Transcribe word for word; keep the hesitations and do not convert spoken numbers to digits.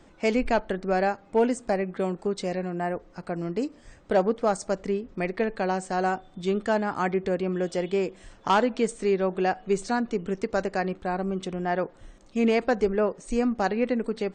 Helicopter ద్వారా police parade ground కు చేరనున్నారు. అక్కడి నుండి ప్రభుత్వ ఆసుపత్రి, మెడికల్ కళాశాల, జింకానా ఆడిటోరియంలో జరిగే ఆరోగ్యశ్రీ రోగుల విశ్రాంతి భృతి పథకాన్ని ప్రారంభించనున్నారు. ఈ నేపథ్యంలో సీఎం పర్యటనకు